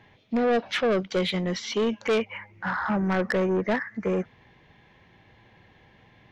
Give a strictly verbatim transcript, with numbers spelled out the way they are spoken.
n'abapfobya Jenoside ahamagarira Leta